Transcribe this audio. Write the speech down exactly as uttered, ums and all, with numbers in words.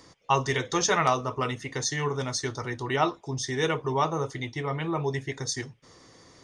El director general de Planificació i Ordenació Territorial considera aprovada definitivament la modificació.